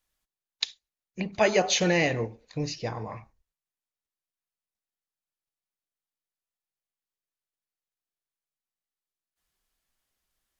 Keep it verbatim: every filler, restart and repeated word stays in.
Il pagliaccio nero, come si chiama?